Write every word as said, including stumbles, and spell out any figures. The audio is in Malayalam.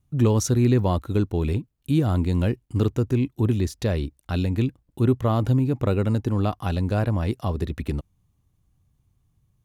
ഗ്ലോസറിയിലെ വാക്കുകൾ പോലെ, ഈ ആംഗ്യങ്ങൾ നൃത്തത്തിൽ ഒരു ലിസ്റ്റായി അല്ലെങ്കിൽ ഒരു പ്രാഥമിക പ്രകടനത്തിനുള്ള അലങ്കാരമായി അവതരിപ്പിക്കുന്നു.